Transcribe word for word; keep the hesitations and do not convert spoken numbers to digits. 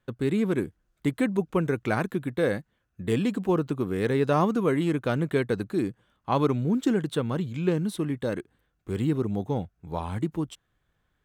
பெரியவரு ticket book பண்ற கிளார்க்குகிட்ட டெல்லிக்கு போறதுக்கு வேற ஏதாவது வழி இருக்கான்னு கேட்டதுக்கு அவரு மூஞ்சில அடிச்ச மாதிரி இல்லன்னு சொல்லிட்டாரு. பெரியவர் முகம் வாடிப்போச்சு.